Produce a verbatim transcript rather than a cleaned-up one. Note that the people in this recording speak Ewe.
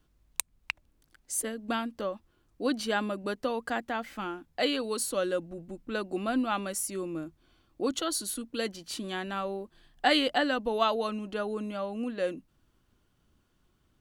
Se gbãtɔ, wodzi amegbetɔwo katã faa, eye wosɔ le bubu kple gomenoamesiwo me. Wotsɔ susu kple dzitsinya na wo, eye ele be woawɔ nu ɖe wo nɔewo ŋu le